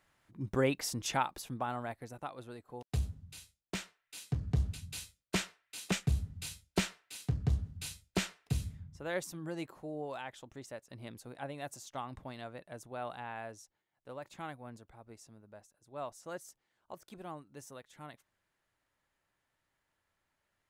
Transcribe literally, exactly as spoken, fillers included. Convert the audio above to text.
breaks and chops from vinyl records. I thought was really cool. So there's some really cool actual presets in him. So I think that's a strong point of it, as well as the electronic ones are probably some of the best as well. So let's, I'll just keep it on this electronic.